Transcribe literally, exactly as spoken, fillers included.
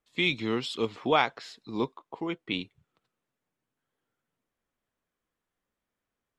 Figures of wax look creepy.